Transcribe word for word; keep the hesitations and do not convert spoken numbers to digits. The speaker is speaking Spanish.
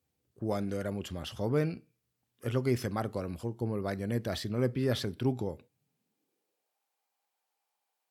cuando era mucho más joven. Es lo que dice Marco, a lo mejor como el Bayonetta, si no le pillas el truco